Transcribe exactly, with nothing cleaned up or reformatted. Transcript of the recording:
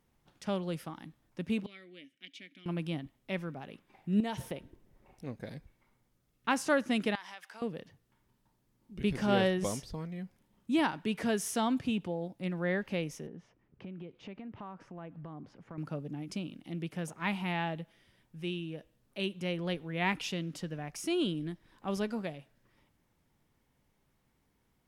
Totally fine. The people I were with, I checked on them again. Everybody. Nothing. Okay. I started thinking I have COVID. Because, because you have bumps on you? Yeah, because some people, in rare cases, can get chicken pox-like bumps from COVID nineteen. And because I had the eight-day late reaction to the vaccine, I was like, okay,